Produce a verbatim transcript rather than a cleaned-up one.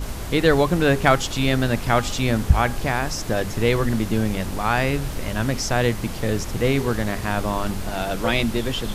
Hey there, welcome to the Couch G M and the Couch G M podcast. Uh, today we're going to be doing it live, and I'm excited because today we're going to have on uh, Ryan Divish as